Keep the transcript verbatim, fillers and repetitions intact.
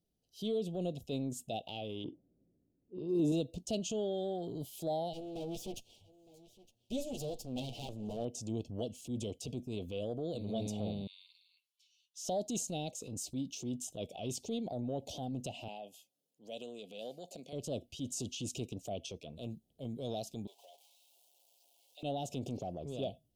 here's one of the things that I is a potential flaw in my research. These results may have more to do with what foods are typically available in mm. one's home. Salty snacks and sweet treats like ice cream are more common to have readily available compared to like pizza, cheesecake, and fried chicken. And, and Alaskan blue crab. And Alaskan king crab legs, yeah. yeah.